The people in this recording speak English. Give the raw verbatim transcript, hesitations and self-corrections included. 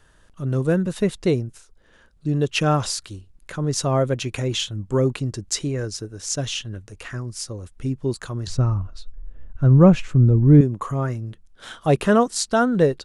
On November fifteenth, Lunacharsky, Commissar of Education, broke into tears at the session of the Council of People's Commissars and rushed from the room crying, "I cannot stand it!